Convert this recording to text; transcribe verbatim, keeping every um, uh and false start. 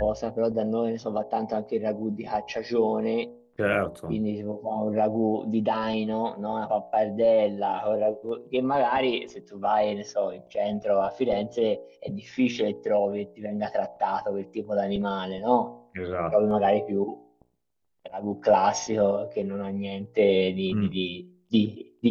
cosa, però da noi insomma va tanto anche il ragù di cacciagione, certo. Quindi si può fare un ragù di daino, no? Una pappardella, un ragù, che magari se tu vai, ne so, in centro a Firenze è difficile che trovi che ti venga trattato quel tipo di animale, no? Esatto. Trovi magari più ragù classico che non ha niente di, mm. di, di, di